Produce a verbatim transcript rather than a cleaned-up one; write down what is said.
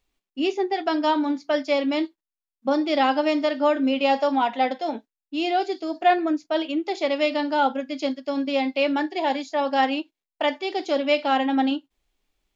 ఈ సందర్భంగా municipal chairman బొంది Raghavender Goud మీడియాతో మాట్లాడుతూ ఈ రోజు తూప్రాన్ మున్సిపల్ ఇంత శరవేగంగా అభివృద్ధి చెందుతోంది అంటే మంత్రి హరీష్ రావు గారి ప్రత్యేక చొరవే కారణమని,